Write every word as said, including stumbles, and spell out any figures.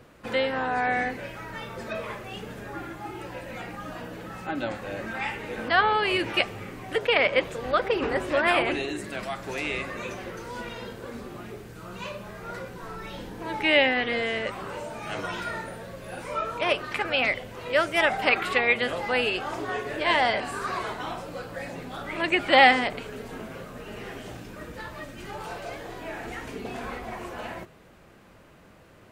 They are... I'm done with that. No, you get... Look at it. It's looking this way. I know it is. Don't walk away. Look at it. Hey, come here. You'll get a picture. Just wait. Yes. Look at that.